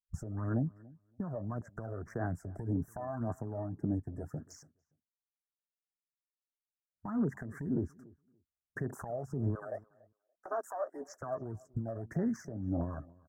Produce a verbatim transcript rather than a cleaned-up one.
for learning, you have a much better chance of getting far enough along to make a difference. I was confused. Pitfalls of learning. But I thought you'd start with meditation or